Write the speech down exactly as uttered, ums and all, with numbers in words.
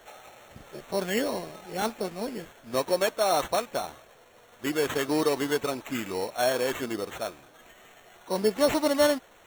Por Dios, y alto no yo. No cometa falta. Vive seguro, vive tranquilo. A R S Universal. Convirtió su primer